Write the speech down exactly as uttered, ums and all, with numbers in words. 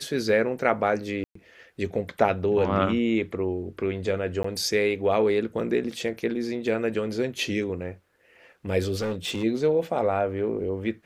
fizeram um trabalho de, de computador ah. ali pro, pro Indiana Jones ser igual a ele quando ele tinha aqueles Indiana Jones antigos, né? Mas os antigos eu vou falar, viu? Eu vi